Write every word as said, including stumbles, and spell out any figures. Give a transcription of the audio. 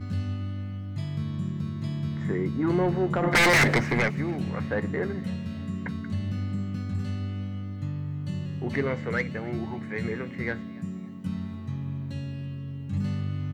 Sei. E o novo Capitão América, você já viu a série dele? O que lançou, né? Que tem um Hulk vermelho, chega assim.